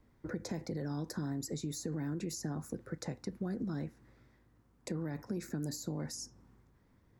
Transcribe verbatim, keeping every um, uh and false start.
protected at all times as you surround yourself with protective white life directly from the source.